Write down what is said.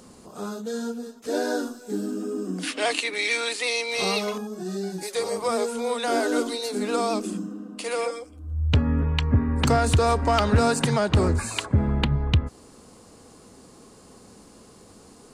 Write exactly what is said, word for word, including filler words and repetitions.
I'll never tell you. Now keep using me. You tell me boy fool now, I don't believe you love. Killer. Can't stop, I'm lost in my thoughts.